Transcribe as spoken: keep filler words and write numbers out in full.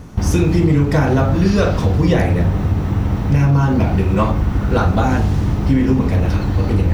ซึ่งพี่วิรุการรับเลือกของผู้ใหญ่เนี่ยหน้าม่านแบบหนึ่งเนาะหลังบ้านพี่ไม่รู้เหมือนกันนะครับว่าเป็นยังไง